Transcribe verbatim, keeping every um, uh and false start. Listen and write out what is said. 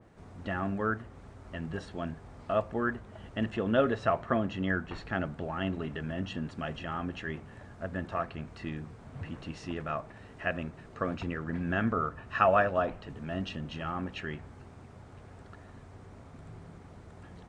downward and this one upward. And if you'll notice how ProEngineer just kind of blindly dimensions my geometry, I've been talking to P T C about having ProEngineer remember how I like to dimension geometry.